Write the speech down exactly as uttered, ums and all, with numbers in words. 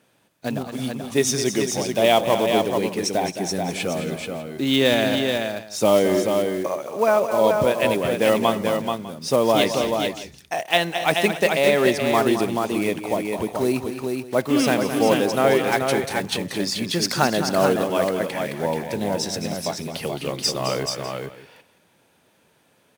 And, and this is a good point. They are probably the weakest actors in the show. Yeah, yeah. So, so uh, well, oh, but anyway, they're among they're among them. So like, so like, and I think the air is muddied and cleared quite quickly. Like we were saying before, there's no actual tension because you just kind of know that like, okay, well, Daenerys isn't going to fucking kill Jon Snow.